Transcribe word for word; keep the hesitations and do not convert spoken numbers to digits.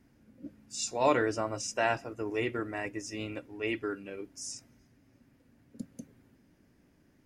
Slaughter is on the staff of the labor magazine "Labor Notes".